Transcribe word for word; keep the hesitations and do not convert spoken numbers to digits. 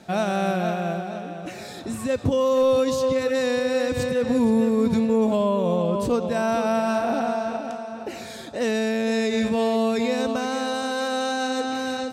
ز پشت گرفته بود موهاتو در ای وای من